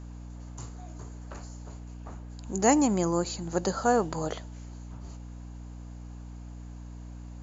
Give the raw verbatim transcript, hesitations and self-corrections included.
даня милохин выдыхаю боль